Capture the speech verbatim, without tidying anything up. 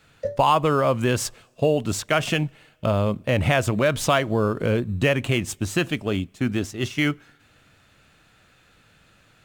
father of this whole discussion, uh, and has a website where uh, dedicated specifically to this issue.